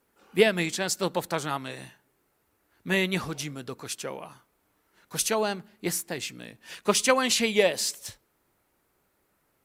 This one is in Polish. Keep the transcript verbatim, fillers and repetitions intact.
Wiemy i często powtarzamy, my nie chodzimy do kościoła. Kościołem jesteśmy. Kościołem się jest.